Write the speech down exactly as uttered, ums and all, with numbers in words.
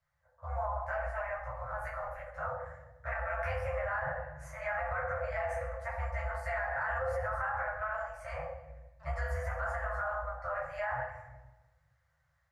como tal vez habría un poco más de conflicto, pero creo que en general sería mejor porque ya ves que mucha gente, no sé, algo se enoja pero no lo dice, entonces se pasa enojado como todo el día.